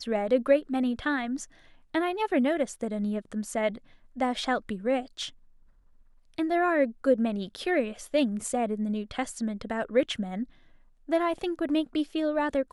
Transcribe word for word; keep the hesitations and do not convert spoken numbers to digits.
read a great many times, and I never noticed that any of them said, "Thou shalt be rich." And there are a good many curious things said in the New Testament about rich men that I think would make me feel rather